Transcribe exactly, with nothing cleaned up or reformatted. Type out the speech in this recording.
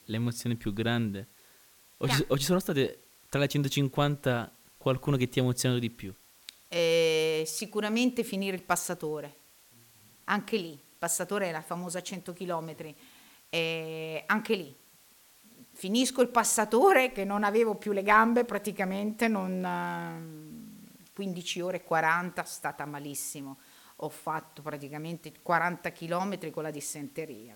L'emozione più grande. O ci, o ci sono state tra le centocinquanta qualcuno che ti ha emozionato di più? Eh, sicuramente finire il passatore. Anche lì. Passatore è la famosa cento chilometri. Eh, anche lì. Finisco il passatore che non avevo più le gambe praticamente, non, quindici ore e quaranta, stata malissimo. Ho fatto praticamente quaranta chilometri con la dissenteria.